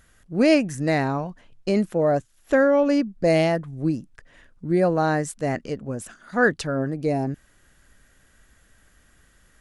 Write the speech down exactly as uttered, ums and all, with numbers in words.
Wiggs, now in for a thoroughly bad week, realized that it was her turn again.